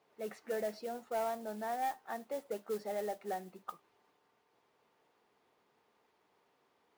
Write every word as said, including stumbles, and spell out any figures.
La exploración fue abandonada antes de cruzar el Atlántico.